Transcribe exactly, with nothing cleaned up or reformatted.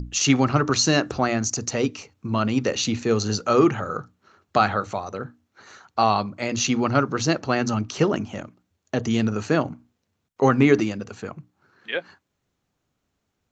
she one hundred percent plans to take money that she feels is owed her by her father. Um, and she one hundred percent plans on killing him at the end of the film or near the end of the film. Yeah.